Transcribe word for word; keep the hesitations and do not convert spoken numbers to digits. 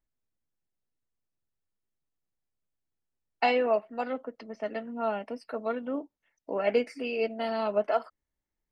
ايوه، في مره كنت بسلمها تاسك برضو، وقالت لي ان انا بتاخر